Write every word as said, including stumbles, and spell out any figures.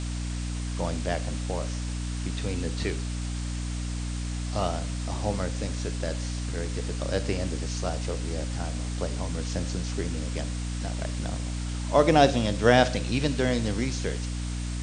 going back and forth between the two. Uh, Homer thinks that that's very difficult. At the end of the slideshow, if we have time, I'll play Homer Simpson screaming again. Not right now. Organizing and drafting, even during the research.